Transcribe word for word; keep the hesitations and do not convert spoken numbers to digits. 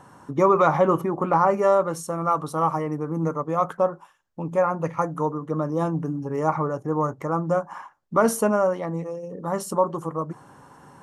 الجو بقى حلو فيه وكل حاجة، بس أنا لا بصراحة يعني بميل للربيع أكتر. وإن كان عندك حاجة هو بيبقى مليان بالرياح والأتربة والكلام ده، بس أنا يعني بحس برضو في الربيع